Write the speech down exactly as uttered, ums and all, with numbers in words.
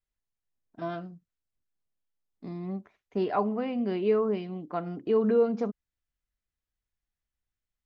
Ờ, ừ. Thì ông với người yêu thì còn yêu đương trong